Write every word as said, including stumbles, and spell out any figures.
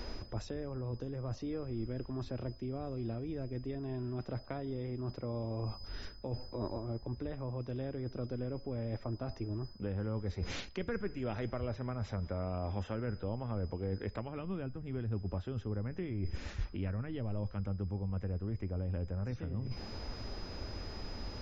paseos, los hoteles vacíos y ver cómo se ha reactivado y la vida que tienen nuestras calles y nuestros o, o, complejos hoteleros y extrahoteleros, pues fantástico, ¿no? Desde luego que sí. ¿Qué perspectivas hay para la Semana Santa, José Alberto? Vamos a ver, porque estamos hablando de altos niveles de ocupación seguramente y, y Arona lleva la voz cantante un poco en materia turística a la isla de Tenerife, sí. ¿no?